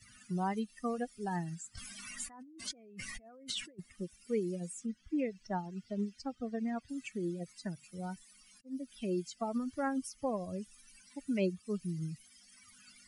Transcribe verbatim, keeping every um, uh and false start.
Lottie caught at last. Sammy Jay fairly shrieked with glee as he peered down from the top of an apple tree at Chatterer in the cage Farmer Brown's boy had made for him.